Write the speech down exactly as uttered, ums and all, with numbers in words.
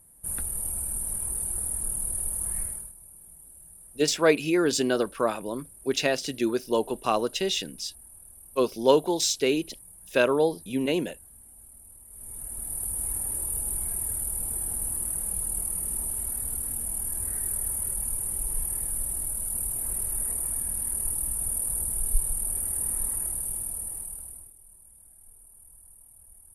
This right here is another problem, which has to do with local politicians. Both local, state, federal, you name it.